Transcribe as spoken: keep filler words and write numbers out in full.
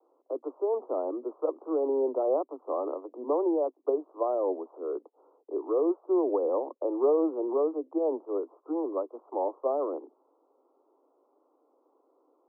At the same time, the subterranean diapason of a demoniac bass viol was heard. It rose to a wail, and rose and rose again till it screamed like a small siren.